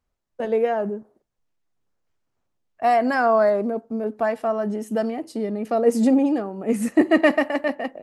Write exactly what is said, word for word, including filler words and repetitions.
Tá ligado? É, não, é, meu, meu pai fala disso da minha tia, nem fala isso de mim, não, mas.